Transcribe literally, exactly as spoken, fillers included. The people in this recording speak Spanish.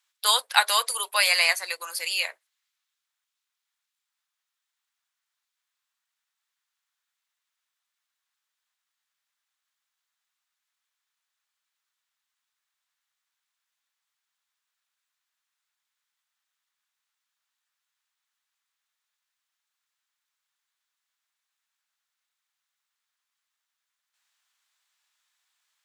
todo, a todo tu grupo ella le haya salido grosería.